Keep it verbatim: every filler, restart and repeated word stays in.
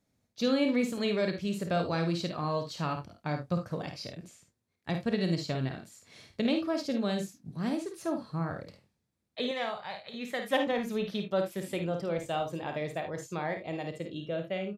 Julian recently wrote a piece about why we should all chop our book collections. I've put it in the show notes. The main question was, why is it so hard? You know, you said sometimes we keep books to signal to ourselves and others that we're smart and that it's an ego thing.